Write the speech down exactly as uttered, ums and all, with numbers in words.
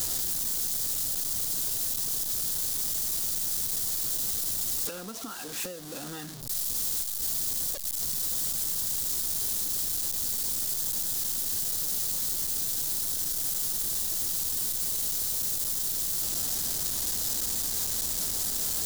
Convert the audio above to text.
أنا بسمع ألفاب بأمانة.